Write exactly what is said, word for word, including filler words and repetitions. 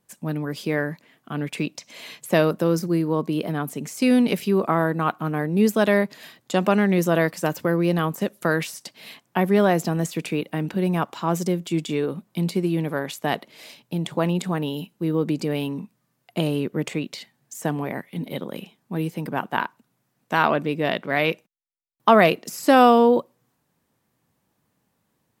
when we're here on retreat. So those we will be announcing soon. If you are not on our newsletter, jump on our newsletter because that's where we announce it first. I realized on this retreat, I'm putting out positive juju into the universe that in twenty twenty, we will be doing a retreat somewhere in Italy. What do you think about that? That would be good, right? All right. So